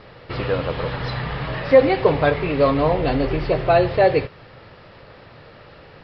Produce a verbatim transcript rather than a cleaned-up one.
de nuestra provincia. Se había compartido, ¿no?, una noticia falsa de